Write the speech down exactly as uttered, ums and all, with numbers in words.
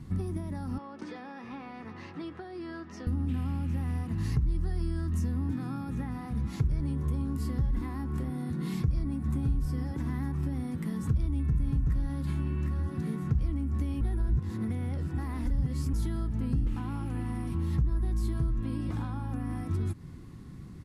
Need that I'll hold your hand. Need for you to know that. Need for you to know that anything should happen. Anything should happen. Cause anything could. If anything could. And if not, you'll be alright. Know that you'll be alright. Just